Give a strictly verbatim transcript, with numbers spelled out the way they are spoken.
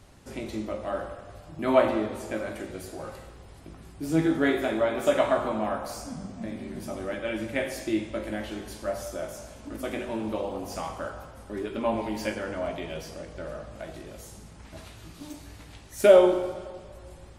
painting but art. No ideas have entered this work. This is like a great thing, right? It's like a Harpo Marx painting or something, right? That is, you can't speak but can actually express this. Or it's like an own goal in soccer, where at the moment when you say there are no ideas, right, there are ideas. So